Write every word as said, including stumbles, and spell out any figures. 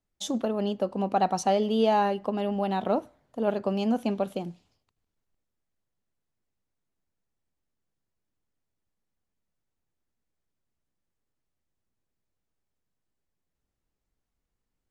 súper bonito, como para pasar el día y comer un buen arroz. Te lo recomiendo cien por ciento.